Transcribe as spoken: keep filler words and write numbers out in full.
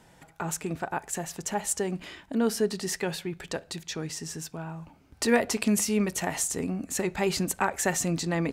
asking for access for testing, and also to discuss reproductive choices as well. Direct-to-consumer testing, so patients accessing genomic